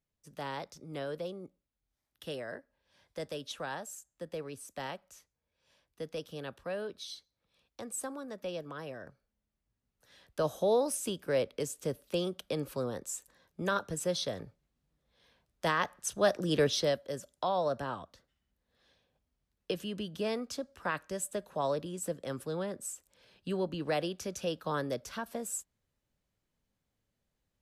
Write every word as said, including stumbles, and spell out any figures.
that know they care, that they trust, that they respect, that they can approach, and someone that they admire. The whole secret is to think influence, not position. That's what leadership is all about. If you begin to practice the qualities of influence, you will be ready to take on the toughest